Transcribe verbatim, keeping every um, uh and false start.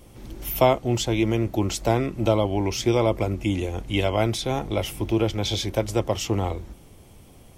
Fa un seguiment constant de l'evolució de la plantilla i avança les futures necessitats de personal.